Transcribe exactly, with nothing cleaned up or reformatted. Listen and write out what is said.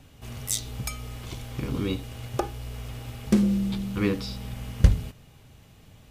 Here, let me, let me, it's,